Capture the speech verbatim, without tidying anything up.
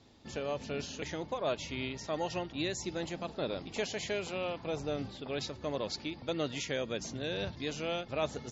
Trzeba przecież się uporać i samorząd jest i będzie partnerem. I cieszę się, że prezydent Bronisław Komorowski, będąc dzisiaj obecny, bierze wraz z